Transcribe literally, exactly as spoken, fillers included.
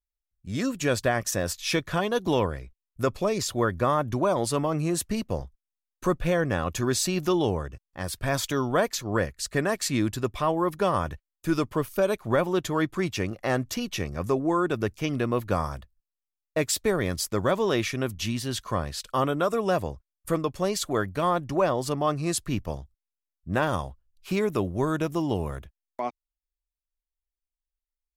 You've just accessed Shekinah Glory, the place where God dwells among His people. Prepare now to receive the Lord as Pastor Rex Ricks connects you to the power of God through the prophetic revelatory preaching and teaching of the Word of the Kingdom of God. Experience the revelation of Jesus Christ on another level from the place where God dwells among His people. Now, hear the word of the Lord.